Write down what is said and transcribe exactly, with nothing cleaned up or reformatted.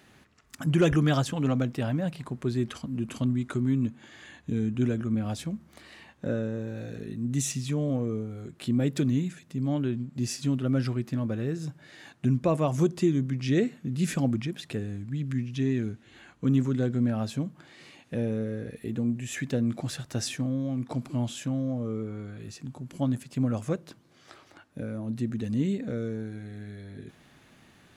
de l'agglomération de Lamballe-Terre-et-Mer, qui est composée de trente-huit communes euh, de l'agglomération. Euh, une décision euh, qui m'a étonné, effectivement, une décision de la majorité lambalaise, de ne pas avoir voté le budget, les différents budgets, parce qu'il y a huit budgets euh, au niveau de l'agglomération. Euh, et donc, suite à une concertation, une compréhension, euh, essayer de comprendre effectivement leur vote euh, en début d'année. Euh,